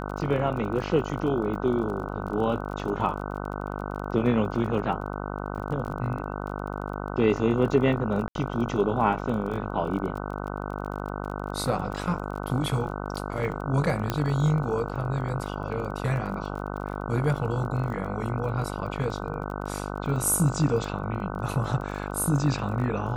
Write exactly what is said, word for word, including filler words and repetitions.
基本上每个社区周围都有很多球场，就那种足球场。嗯，对，所以说这边可能踢足球的话氛围会好一点。是啊，他足球，哎，我感觉这边英国他们那边草就天然的好。我这边好多公园，我一摸它草确实就是四季都常绿，你知道吗？四季常绿，然后